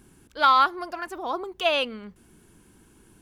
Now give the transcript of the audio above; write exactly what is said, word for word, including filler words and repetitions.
หรอมึงกำลังจะบอกว่ามึงเก่ง